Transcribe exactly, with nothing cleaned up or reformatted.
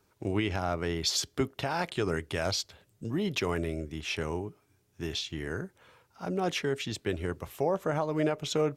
We have a spooktacular guest rejoining the show this year. I'm not sure if she's been here before for a Halloween episode,